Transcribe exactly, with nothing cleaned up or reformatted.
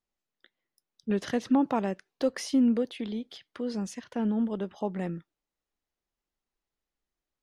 Le traitement par la toxine botulique pose un certain nombre de problèmes.